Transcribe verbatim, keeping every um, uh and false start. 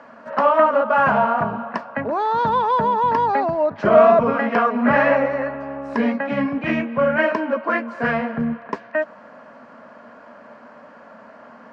all about. Oh, trouble, young man, sinking deeper in the quicksand.